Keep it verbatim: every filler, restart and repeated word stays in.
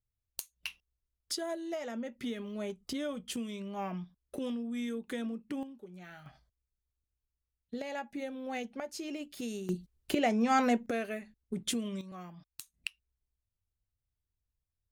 Cal lela me pyem ngwec tye ocung i ngom kun wiye okemo tung kunyango lela pyem ngwec ma cili kir ki lanyonne peke ocung i ngom.